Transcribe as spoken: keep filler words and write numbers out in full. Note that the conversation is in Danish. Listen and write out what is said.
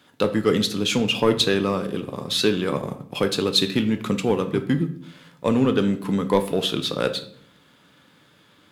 der bygger installationshøjtalere eller sælger højtalere til et helt nyt kontor, der bliver bygget. Og nogle af dem kunne man godt forestille sig, at